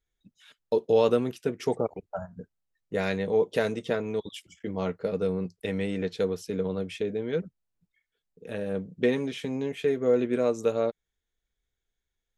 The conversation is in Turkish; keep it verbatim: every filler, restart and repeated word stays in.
O, o adamın kitabı çok hanımefendi. Yani o kendi kendine oluşmuş bir marka, adamın emeğiyle çabasıyla, ona bir şey demiyorum. Ee, benim düşündüğüm şey böyle biraz daha